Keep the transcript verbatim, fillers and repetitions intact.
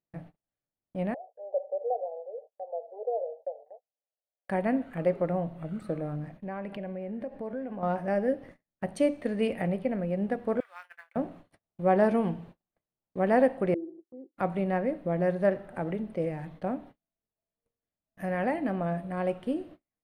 ஏன்னா இந்த பொருளை வாங்கி நம்ம பீரோ வச்சோம்னா கடன் அடைப்படும் அப்படின்னு சொல்லுவாங்க. நாளைக்கு நம்ம எந்த பொருள், அதாவது அட்சய திருதி அன்னைக்கு நம்ம எந்த பொருள் வாங்கினாலும் வளரும், வளரக்கூடிய அப்படின்னாவே வளருதல் அப்படின்னு தெரிய அர்த்தம். அதனால் நம்ம நாளைக்கு